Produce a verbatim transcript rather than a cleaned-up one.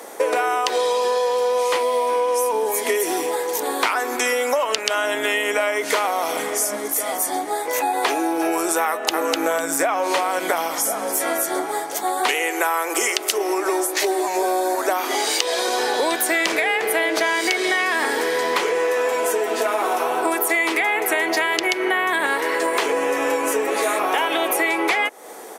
Standing online like us. Uzakuna zawanda. Mina ngitulu kumula. Uthengete njani na? Uthengete njani na?